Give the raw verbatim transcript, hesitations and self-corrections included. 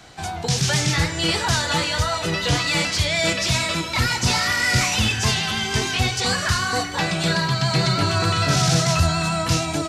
不分男女和老幼，转眼之间大家已经变成好朋友。